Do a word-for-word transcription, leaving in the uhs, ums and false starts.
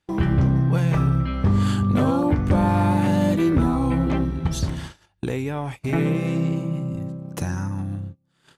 Well, nobody knows. Lay your head down.